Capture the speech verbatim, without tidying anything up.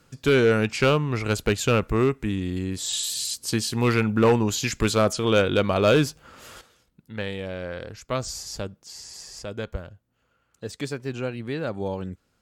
Si t'as un chum, je respecte ça un peu, pis si moi j'ai une blonde aussi, je peux sentir le, le malaise. Mais euh, je pense que ça, ça dépend. Est-ce que ça t'est déjà arrivé d'avoir une